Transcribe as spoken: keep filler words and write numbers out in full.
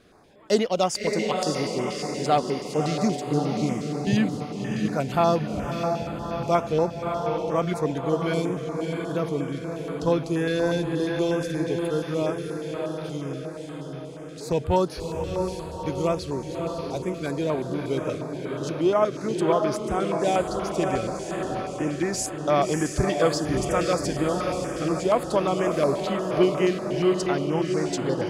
Any other sporting activity is that okay for the youth they will gain. If you can have backup, probably from the government, either from the third tier, Lagos, state or federal, to support the grassroots, I think Nigeria would do better. We should be able to have a standard stadium in this, uh, in the three F C D, standard stadium. And if you have tournament that will keep bringing youth and young men together,